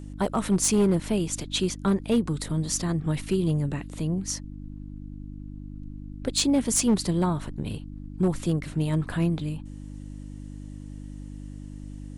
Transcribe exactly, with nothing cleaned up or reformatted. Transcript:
I often see in her face that she's unable to understand my feeling about things. But she never seems to laugh at me, nor think of me unkindly.